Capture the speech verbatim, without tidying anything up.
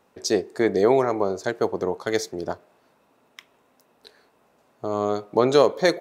그 내용을 한번 살펴보도록 하겠습니다. 어, 먼저 폐